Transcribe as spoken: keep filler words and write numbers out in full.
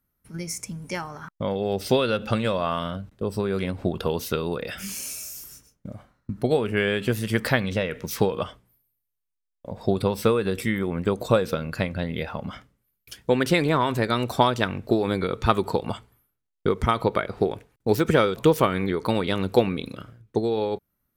Police 停掉了。哦，我所有的朋友啊都说有点虎头蛇尾啊。不过我觉得就是去看一下也不错吧。虎头蛇尾的剧我们就快转看一看也好嘛。我们前几天好像才刚夸奖过那个 Pavco 嘛，有 Pavco 百货。我是不晓得有多少人有跟我一样的共鸣啊。不过